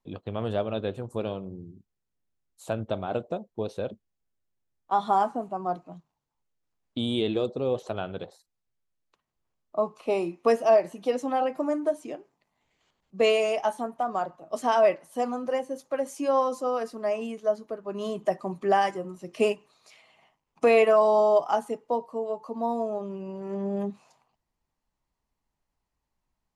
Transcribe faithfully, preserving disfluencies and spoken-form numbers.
Los que más me llamaron la atención fueron Santa Marta, puede ser, Ajá, Santa Marta. y el otro San Andrés. Ok, pues a ver, si quieres una recomendación, ve a Santa Marta. O sea, a ver, San Andrés es precioso, es una isla súper bonita, con playas, no sé qué, pero hace poco hubo como un,